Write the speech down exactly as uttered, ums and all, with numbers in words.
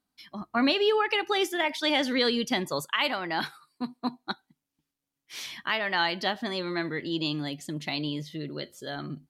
Or maybe you work at a place that actually has real utensils. I don't know. I don't know. I definitely remember eating like some Chinese food with some